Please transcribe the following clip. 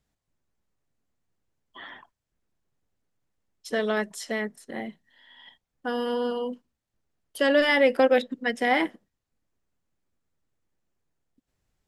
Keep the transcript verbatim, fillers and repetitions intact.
चलो अच्छा है अच्छा है। अ, चलो यार, एक और क्वेश्चन बचा है।